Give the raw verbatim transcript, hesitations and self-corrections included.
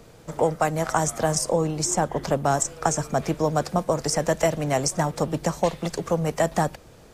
კომპანია ყაზტრანს ოილის საკუთრებაა. ყაზახმა დიპლომატმა პორტისა და ტერმინალის ნავთობით და ხორბლით უფრო მეტად დატოვა.